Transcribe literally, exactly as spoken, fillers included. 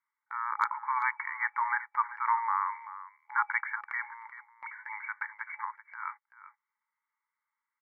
Akokoľvek je to mesto, v ktorom napriek všetkému myslím, že bezpečnosť